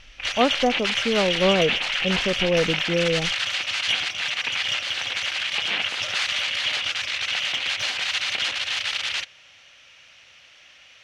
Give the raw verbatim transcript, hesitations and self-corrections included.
Or freckled Cyril Lloyd, interpolated Julia.